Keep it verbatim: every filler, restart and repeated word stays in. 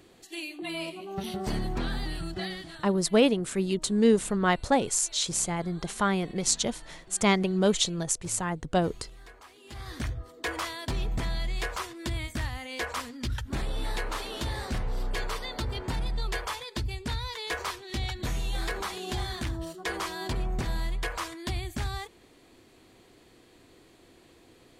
I was waiting for you to move from my place, she said in defiant mischief, standing motionless beside the boat.